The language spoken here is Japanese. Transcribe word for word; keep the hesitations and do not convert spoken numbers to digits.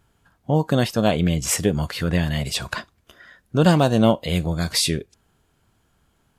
多くの人がイメージする目標ではないでしょうか。ドラマでの英語学習、